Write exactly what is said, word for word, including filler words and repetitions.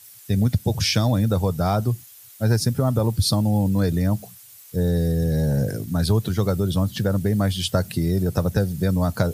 tem muito pouco chão ainda rodado, mas é sempre uma bela opção no, no elenco. É, mas outros jogadores ontem tiveram bem mais destaque que ele. Eu estava até vendo uma,